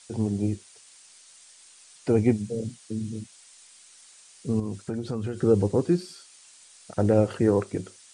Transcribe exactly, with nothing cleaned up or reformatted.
من البيت. كنت بجيب مم، كنت بجيب سندوتشات كده بطاطس على خيار كده.